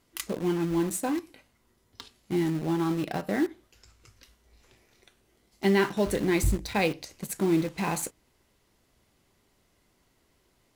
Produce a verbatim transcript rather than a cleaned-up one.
Put one on one side and one on the other. And that holds it nice and tight. That's going to pass